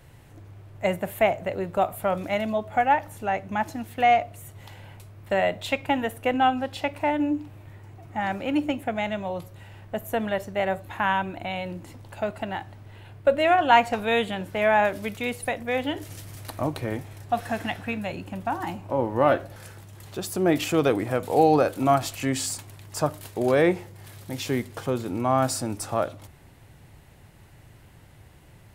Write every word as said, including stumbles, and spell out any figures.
as the fat that we've got from animal products like mutton flaps, the chicken, the skin on the chicken, um, anything from animals that's similar to that of palm and coconut. But there are lighter versions. There are reduced fat versions okay. of coconut cream that you can buy. Oh, right. Just to make sure that we have all that nice juice tucked away, make sure you close it nice and tight.